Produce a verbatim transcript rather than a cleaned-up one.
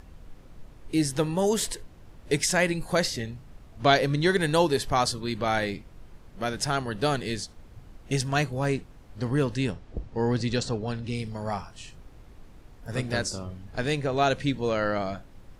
is the most exciting question. By I mean, you're gonna know this possibly by by the time we're done. Is is Mike White the real deal, or was he just a one game mirage? I think that's. I think a lot of people are uh,